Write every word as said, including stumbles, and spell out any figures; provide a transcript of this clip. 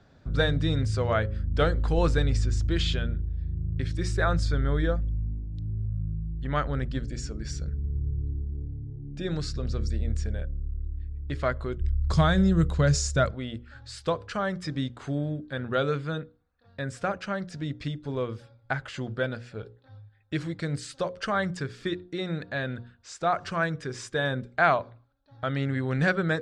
Blend in so I don't cause any suspicion. If this sounds familiar, you might want to give this a listen. Dear Muslims of the internet, if I could kindly request that we stop trying to be cool and relevant and start trying to be people of actual benefit. If we can stop trying to fit in and start trying to stand out, I mean, we were never meant